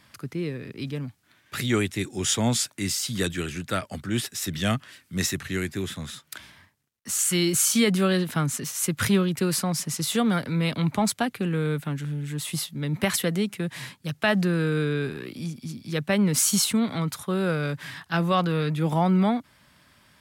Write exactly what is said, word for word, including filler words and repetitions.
de côté euh, également. Priorité au sens, et s'il y a du résultat en plus, c'est bien, mais c'est priorité au sens. C'est, s'il y a du, enfin, c'est, c'est priorité au sens, c'est sûr, mais, mais on ne pense pas que le. Enfin, je, je suis même persuadée qu'il n'y a pas de, il n'y a pas une scission entre euh, avoir de, du rendement